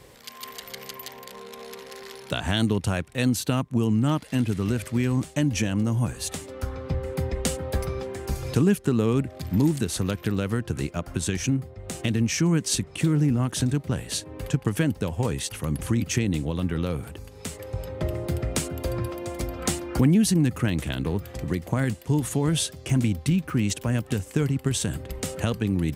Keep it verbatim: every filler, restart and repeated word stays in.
The handle type end stop will not enter the lift wheel and jam the hoist. To lift the load, move the selector lever to the up position and ensure it securely locks into place to prevent the hoist from free chaining while under load. When using the crank handle, the required pull force can be decreased by up to thirty percent, helping reduce